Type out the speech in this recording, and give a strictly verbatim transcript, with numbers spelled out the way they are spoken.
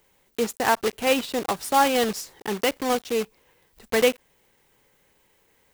is the application of science and technology to predict